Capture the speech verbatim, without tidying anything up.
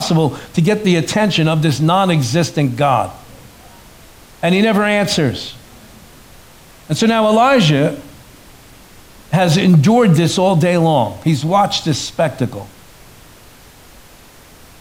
to get the attention of this non-existent God. And he never answers. And so now Elijah has endured this all day long. He's watched this spectacle.